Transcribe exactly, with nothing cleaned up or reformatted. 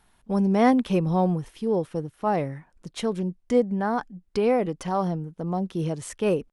When the man came home with fuel for the fire, the children did not dare to tell him that the monkey had escaped.